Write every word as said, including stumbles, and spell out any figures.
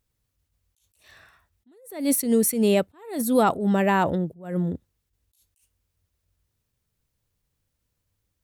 Munzali Sunusi ne ya fara zuwa Umara a unguwarmu.